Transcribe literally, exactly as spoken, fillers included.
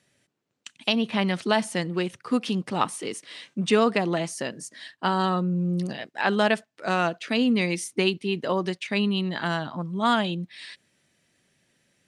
any kind of lesson with cooking classes, yoga lessons. Um, a lot of uh, trainers, they did all the training uh, online.